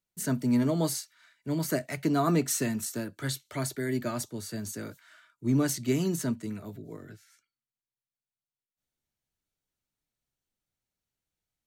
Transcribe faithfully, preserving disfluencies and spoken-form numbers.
something in an almost in almost that economic sense, that pros- prosperity gospel sense, that we must gain something of worth.